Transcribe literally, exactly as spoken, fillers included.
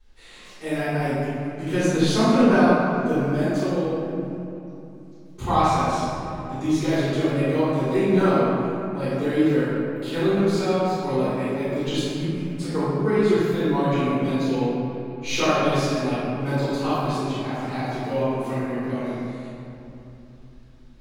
And I, I because there's something about the mental process that these guys are doing. They go that they know like they're either killing themselves or like they like they just it's like a razor thin margin of mental sharpness and like mental toughness that you have to have to go up in front of your opponent.